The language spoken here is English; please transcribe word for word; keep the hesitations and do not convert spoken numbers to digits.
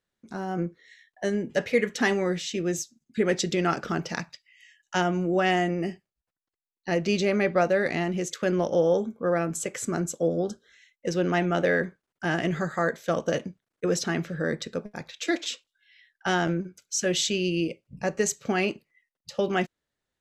Um, and a period of time where she was pretty much a do not contact. Um, when uh, D J, my brother, and his twin Laol were around six months old, is when my mother, uh, in her heart, felt that it was time for her to go back to church. Um, so she, at this point, told my